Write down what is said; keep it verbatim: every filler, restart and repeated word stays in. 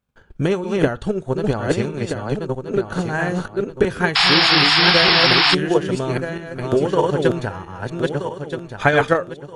没有一点痛苦的表情。那看来被害时是应该没经过什么搏斗和挣扎啊，还有这儿